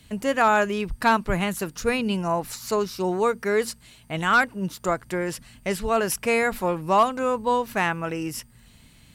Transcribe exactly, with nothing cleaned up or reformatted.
are the comprehensive training of social workers and art instructors, as well as care for vulnerable families.